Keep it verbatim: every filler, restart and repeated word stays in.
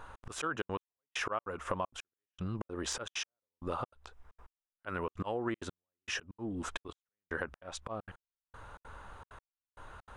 The surgeon was shrouded from observation by the recessed shadow of the hut, and there was no reason why he should move till the stranger had passed by.